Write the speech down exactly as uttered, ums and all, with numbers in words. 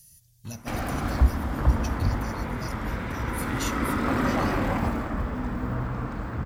La partita non è giocata regolarmente e finisce in finale.